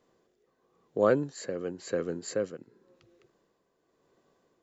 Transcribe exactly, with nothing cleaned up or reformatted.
one seven seven seven.